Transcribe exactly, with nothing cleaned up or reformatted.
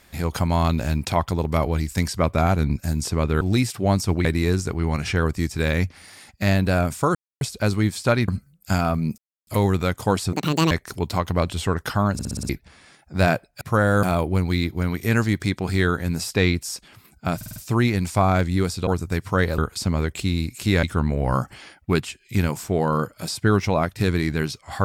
He'll come on and talk a little about what he thinks about that and, and some other at least once a week ideas that we want to share with you today. And uh, first, as we've studied um, over the course of the pandemic, we'll talk about just sort of current state that prayer. Uh, when we when we interview people here in the States, uh, three in five U S adults that they pray at some other key key or more, which, you know, for a spiritual activity, there's hard